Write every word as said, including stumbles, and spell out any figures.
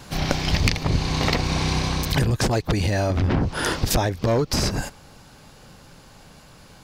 It looks like we have five boats.